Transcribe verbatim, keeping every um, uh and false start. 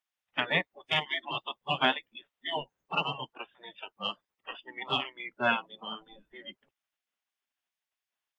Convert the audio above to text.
Ker potem vidimo tudi zelo velik izziv, pravno presenečati, no, s kakšnimi novimi idejami, novimi izzivi.